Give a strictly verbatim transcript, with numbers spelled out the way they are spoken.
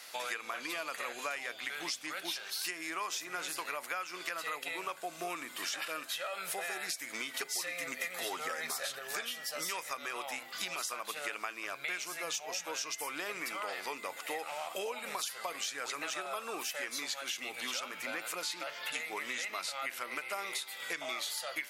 Η Γερμανία να τραγουδάει αγγλικούς τύπους και οι Ρώσοι να ζητοκραυγάζουν και να τραγουδούν από μόνοι τους. Ήταν φοβερή στιγμή και πολύ τιμητικό για εμάς. Δεν νιώθαμε ότι ήμασταν από τη Γερμανία. Παίζοντας ωστόσο στο Λένιν το ογδόντα οκτώ, όλοι μας παρουσίαζαν ως Γερμανούς και εμείς χρησιμοποιούσαμε την έκφραση «οι γονείς μας ήρθαν με τάγκς, εμείς ήρθαμε